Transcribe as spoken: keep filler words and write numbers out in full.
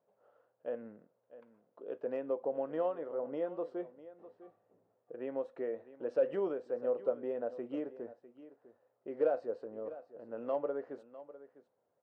en, en, teniendo comunión y reuniéndose. Pedimos que les ayudes, Señor, también a seguirte. Y gracias, Señor, en el nombre de Jesús.